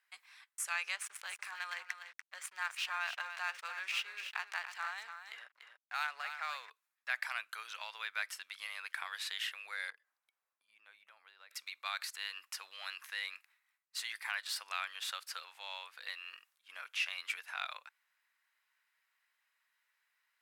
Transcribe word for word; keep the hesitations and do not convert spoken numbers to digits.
So I guess it's like kind of like a snapshot of that photo shoot at that time. Yeah, yeah. I like how that kind of goes all the way back to the beginning of the conversation where, you know, you don't really like to be boxed into one thing. So you're kind of just allowing yourself to evolve and, you know, change with how